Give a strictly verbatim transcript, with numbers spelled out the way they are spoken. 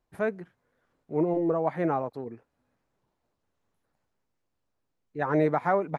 الفجر ونقوم مروحين على طول. يعني بحاول